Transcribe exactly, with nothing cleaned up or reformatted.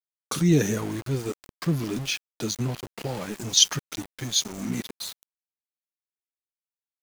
Clear, however, that the privilege does not apply in strictly personal matters.